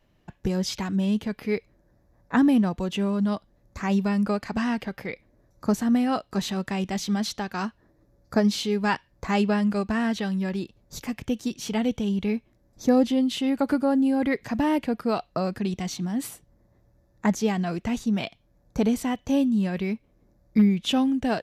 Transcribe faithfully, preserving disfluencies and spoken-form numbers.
発表した名曲、雨の慕情の台湾語カバー曲、小雨をご紹介いたしましたが、今週は台湾語バージョンより比較的知られている標準中国語によるカバー曲をお送りいたします。アジアの歌姫、テレサ・テンによる雨中的